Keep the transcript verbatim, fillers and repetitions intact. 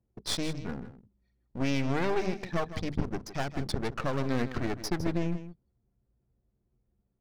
achieve them. We really help people to tap into their culinary creativity